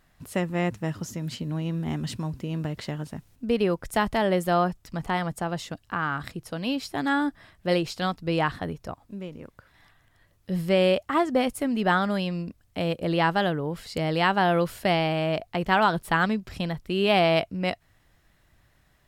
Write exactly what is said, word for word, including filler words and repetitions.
צוות ואיך עושים שינויים משמעותיים בהקשר הזה. בדיוק, קצת על לזהות מתי המצב הש... החיצוני השתנה, ולהשתנות ביחד איתו. בדיוק. ואז בעצם דיברנו עם אה, אליאב אלאלוף, שאליאב אלאלוף אה, הייתה לו הרצאה מבחינתי אה,